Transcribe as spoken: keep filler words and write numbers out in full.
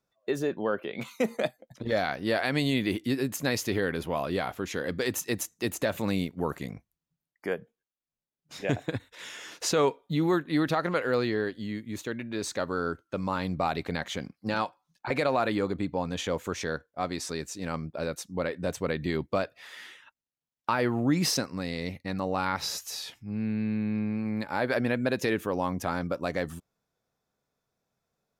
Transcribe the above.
is it working? yeah. Yeah. I mean, you need to, it's nice to hear it as well. Yeah, for sure. But it's, it's, it's definitely working. Good. Yeah. So you were, you were talking about earlier, you, you started to discover the mind body connection. Now, I get a lot of yoga people on this show for sure. Obviously it's, you know, that's what I, that's what I do. But I recently in the last, mm, I've, I mean, I've meditated for a long time, but like I've